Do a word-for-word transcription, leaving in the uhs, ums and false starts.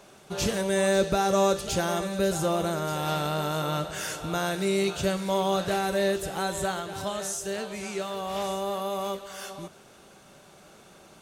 کمه برات کم بذارم، منی که مادرت ازم خواسته بیام.